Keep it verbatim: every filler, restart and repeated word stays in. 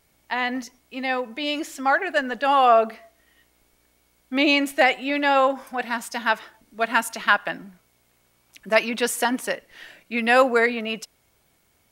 And, you know, being smarter than the dog means that you know what has to have, what has to happen, that you just sense it. You know where you need to